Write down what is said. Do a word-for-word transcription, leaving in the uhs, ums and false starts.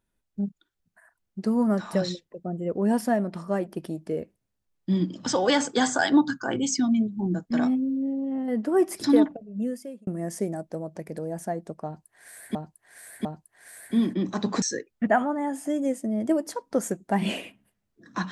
どうなっちゃうのっ確か、て感じで、お野菜も高いって聞いて。うん。そう、おやす、野菜も高いですよね、日本だったら。ねえ、ドイツ来てやっぱその、り乳製品も安いなって思ったけど、お野菜とか。あ、うんうん。あと、くつい。果物安いですね。でもちょっと酸っぱい。あ、